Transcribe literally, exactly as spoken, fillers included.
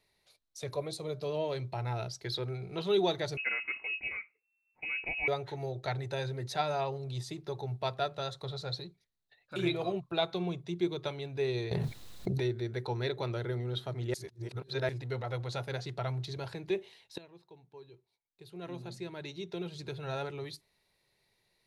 Se come sobre todo empanadas, que son, no son igual que las empanadas, como carnita desmechada, un guisito con patatas, cosas así. Qué Y luego un rico. plato muy típico también de, de, de- de comer cuando hay reuniones familiares. No será el típico plato que puedes hacer así para muchísima gente, es el arroz con pollo, que es un arroz así Mm. amarillito, no sé si te sonará de haberlo visto.